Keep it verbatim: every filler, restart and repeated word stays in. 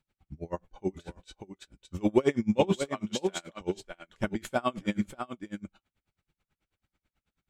more potent, potent. The way most understandable can be found in found in